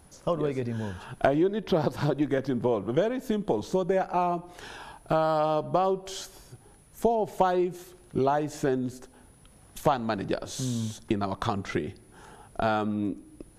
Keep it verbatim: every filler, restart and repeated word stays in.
How do yes. I get involved? Uh, unit trust, how do you get involved? Very simple. So there are uh, about four or five licensed fund managers mm. in our country. Um,